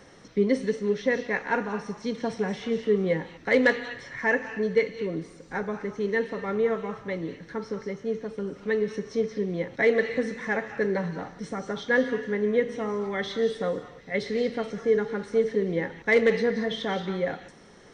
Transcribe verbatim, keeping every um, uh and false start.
بنسبة مشاركة أربعة وستين فاصلة عشرين بالمئة. قائمة حركة نداء تونس أربعة وثلاثين ألف وأربعمئة وأربعة وثمانين خمسة وثلاثين فاصلة ثمانية وستين بالمئة. قائمة حزب حركة النهضة تسعة عشر ألف وثمانمئة وتسعة وعشرين صوت عشرين فاصلة اثنين وخمسين بالمئة. قائمة جبهة الشعبية